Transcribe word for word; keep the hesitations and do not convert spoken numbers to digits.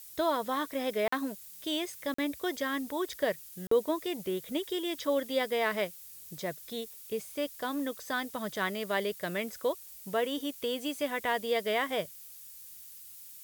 तो अवाक रह गया हूँ कि इस कमेंट को जानबूझकर लोगों के देखने के लिए छोड़ दिया गया है, जबकि इससे कम नुकसान पहुँचाने वाले कमेंट्स को बड़ी ही तेज़ी से हटा दिया गया है।